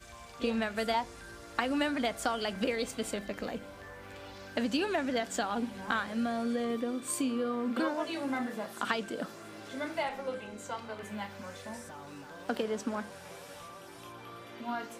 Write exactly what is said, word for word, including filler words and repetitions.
Do you remember that? I remember that song like very specifically. If do you remember that song? I'm a little seal girl. Nobody remembers that song. I do. Do you remember the Avril Lavigne song that was in that commercial? Okay, there's more. What?